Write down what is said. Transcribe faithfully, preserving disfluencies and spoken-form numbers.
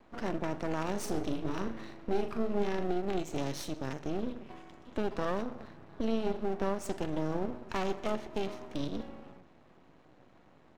ခံပါသလားဆိုဒီမှာမေခုများမင်းနေเสียရှိပါသည်သို့တော့လျင်ဟူသောစကားလုံး I F F သည်